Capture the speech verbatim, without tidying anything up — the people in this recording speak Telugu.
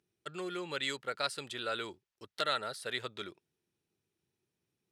కర్నూలు మరియు ప్రకాశం జిల్లాలు ఉత్తరాన సరిహద్దులు.